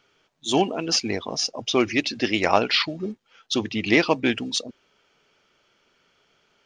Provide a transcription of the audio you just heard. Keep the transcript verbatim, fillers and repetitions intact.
Sohn eines Lehrers, absolvierte die Realschule sowie die Lehrerbildungsanstalt.